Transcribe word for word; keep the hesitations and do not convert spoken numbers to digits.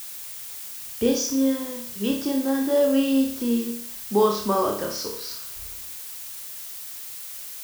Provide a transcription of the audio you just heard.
Песня «Вите надо выйти», босс молокосос.